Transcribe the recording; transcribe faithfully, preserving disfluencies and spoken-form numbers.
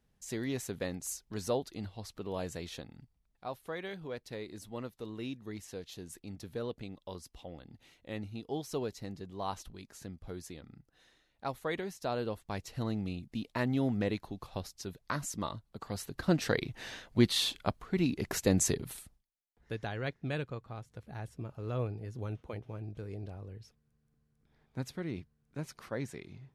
Serious events result in hospitalization. Alfredo Huete is one of the lead researchers in developing Ozpollen, and he also attended last week's symposium. Alfredo started off by telling me the annual medical costs of asthma across the country, which are pretty extensive. The direct medical cost of asthma alone is one point one billion dollars. That's pretty, that's crazy.